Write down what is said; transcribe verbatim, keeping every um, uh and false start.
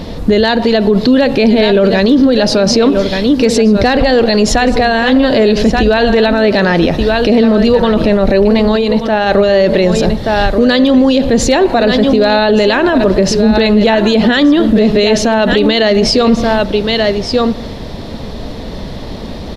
del Arte y la Cultura, que es el organismo y la asociación que se encarga de organizar cada año el Festival del Lana de Canarias, que es el motivo con los que nos reúnen hoy en esta rueda de prensa. Un año muy especial para el Festival del Lana, porque se cumplen ya diez años desde esa primera edición.